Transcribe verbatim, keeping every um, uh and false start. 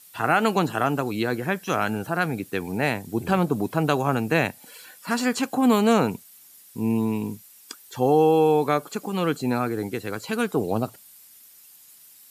잘하는 건 잘한다고 이야기할 줄 아는 사람이기 때문에 못하면 또 못한다고 하는데 사실 책 코너는 음, 저가 책 코너를 진행하게 된 게 제가 책을 좀 워낙